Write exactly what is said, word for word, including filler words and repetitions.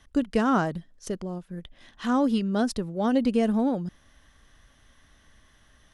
"Good God," said Lawford, "how he must have wanted to get home!"